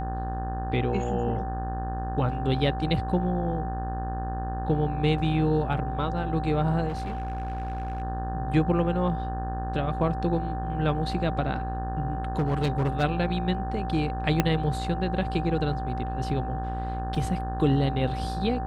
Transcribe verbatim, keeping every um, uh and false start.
Pero sí, sí, sí. Cuando ya tienes como, como medio armada lo que vas a decir, yo por lo menos trabajo harto con la música para como recordarle a mi mente que hay una emoción detrás que quiero transmitir. Así como que esa es con la energía